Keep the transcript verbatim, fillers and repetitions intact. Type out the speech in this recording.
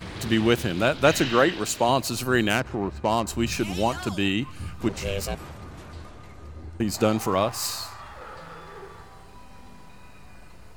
to be with him. That that's a great response. It's a very natural response we should want to be, which he's done for us.